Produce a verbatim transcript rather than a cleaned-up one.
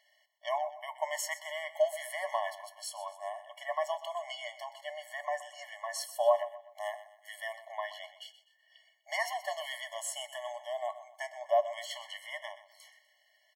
eu, eu comecei a querer conviver mais com as pessoas, né? Eu queria mais autonomia, então eu queria me ver mais livre, mais fora, né? Vivendo com mais gente. Mesmo tendo vivido assim, tendo mudado, tendo mudado o meu estilo de vida,